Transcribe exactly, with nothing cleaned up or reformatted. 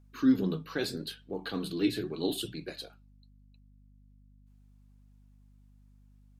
prove on the present, what comes later will also be better.